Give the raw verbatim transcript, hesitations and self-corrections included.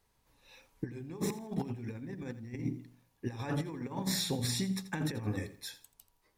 Le novembre de la même année, la radio lance son site internet.